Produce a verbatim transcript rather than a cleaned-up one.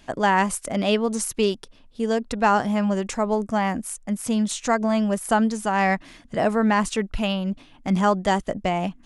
At last, and able to speak, he looked about him with a troubled glance, and seemed struggling with some desire that overmastered pain and held death at bay.